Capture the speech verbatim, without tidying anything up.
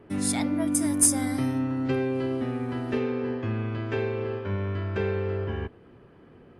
ฉันรักเธอจัง